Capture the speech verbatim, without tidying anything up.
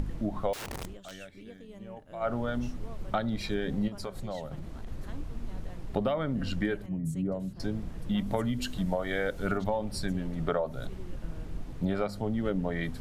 ucho, a ja się nie oparłem, ani się nie cofnąłem. Podałem grzbiet mój bijącym i policzki moje rwącym mi brodę. Nie zasłoniłem mojej